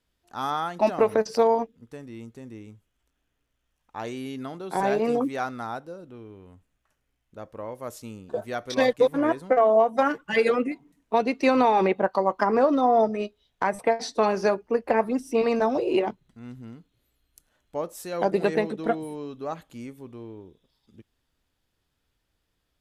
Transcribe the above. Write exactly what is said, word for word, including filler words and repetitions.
Ah, com o então. professor. Entendi, entendi. Aí não deu certo Aí não enviar nada do, da prova, assim, enviar pelo chegou arquivo na mesmo? prova, aí onde, onde tinha o nome, para colocar meu nome, as questões, eu clicava em cima e não ia. Uhum. Pode ser Eu algum digo, eu tenho erro que... pro- do, do arquivo, do,